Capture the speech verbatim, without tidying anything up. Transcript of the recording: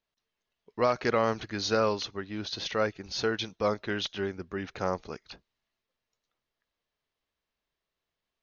Rocket-armed Gazelles were used to strike insurgent bunkers during the brief conflict.